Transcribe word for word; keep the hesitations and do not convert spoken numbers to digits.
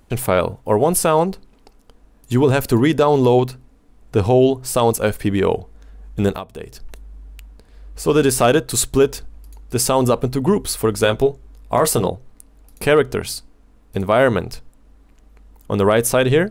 file or one sound, you will have to re-download the whole sounds F P B O in an update. So they decided to split the sounds up into groups. For example, arsenal, characters, environment. On the right side here,